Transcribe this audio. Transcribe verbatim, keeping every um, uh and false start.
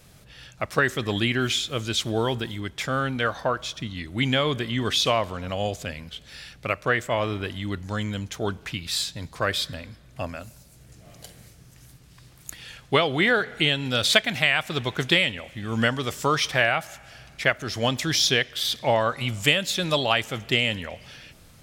I pray for the leaders of this world that you would turn their hearts to you. We know that you are sovereign in all things, but I pray, Father, that you would bring them toward peace. In Christ's name, amen. Well, we are in the second half of the book of Daniel. You remember the first half, chapters one through six, are events in the life of Daniel.